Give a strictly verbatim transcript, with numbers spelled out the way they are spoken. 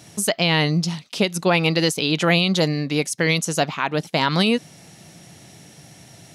and kids going into this age range and the experiences I've had with families,